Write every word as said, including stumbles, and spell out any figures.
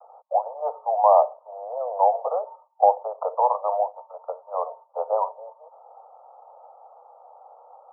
Podia sumar cinc mil nombres o fer catorze multiplicacions de deu dígits